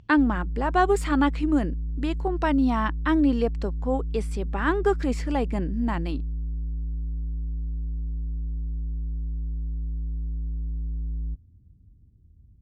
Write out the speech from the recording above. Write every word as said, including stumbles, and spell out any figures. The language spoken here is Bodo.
आं माब्लाबाबो सानाखैमोन बे कम्पानिया आंनि लेपटपखौ एसेबां गोख्रै सोलायगोन होन्नानै।